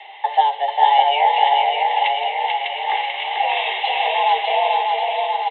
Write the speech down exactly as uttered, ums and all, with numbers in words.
off the side here.